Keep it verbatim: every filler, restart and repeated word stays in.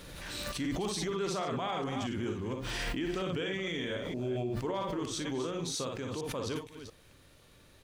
que conseguiu desarmar o indivíduo. E também o próprio segurança tentou fazer o que